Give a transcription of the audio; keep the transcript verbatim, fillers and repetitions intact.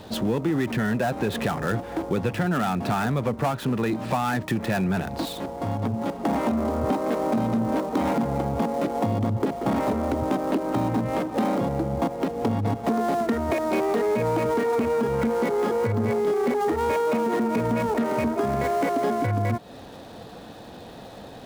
will be returned at this counter with a turnaround time of approximately five to ten minutes.